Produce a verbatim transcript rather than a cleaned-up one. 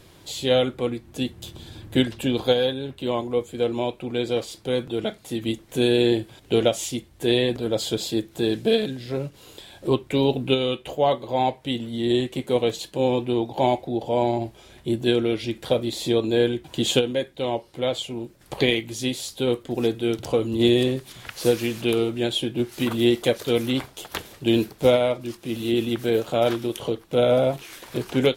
sociale, politique, culturelle, qui englobe finalement tous les aspects de l'activité, de la cité, de la société belge, autour de trois grands piliers qui correspondent aux grands courants idéologiques traditionnels qui se mettent en place ou préexistent pour les deux premiers. Il s'agit de, bien sûr du pilier catholique d'une part, du pilier libéral d'autre part, et puis le